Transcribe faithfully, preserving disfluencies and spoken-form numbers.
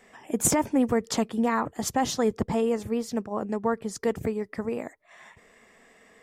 It's definitely worth checking out, especially if the pay is reasonable and the work is good for your career.